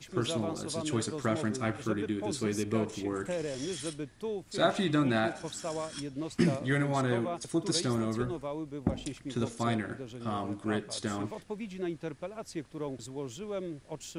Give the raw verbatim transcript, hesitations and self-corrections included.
personal, it's a choice of preference. I prefer to do it this way. They both work. So after you've done that, you're going to want to flip the stone over to the finer um, grit stone.